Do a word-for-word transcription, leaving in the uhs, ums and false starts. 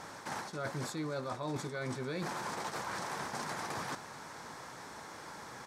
so I can see where the holes are going to be.